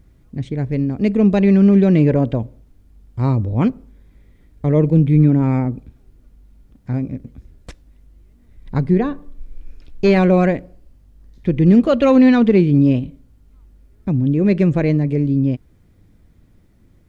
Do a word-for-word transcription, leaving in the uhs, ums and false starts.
Así la fent, no. Negro un pare un ullo negroto. Ah, bon. Alors continuen a, a, a curar. E allora, tutti nunca trovano un altro lignè. Ah, non dico che faremo aquel lignè.